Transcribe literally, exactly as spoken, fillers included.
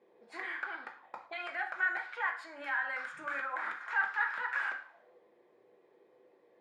Ja, ihr dürft mal mitklatschen hier alle im Studio.